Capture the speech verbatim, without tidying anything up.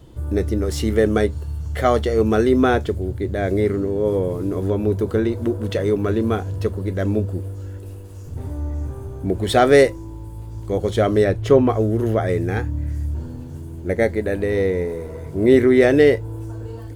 Nanti no sive mai kau cak yo malima cukup kita ngiru no no vamu tu kali bu cak yo malima cukup kita muku. Muku save koko same ya coma urwa ena. Laka kita de ngiru yane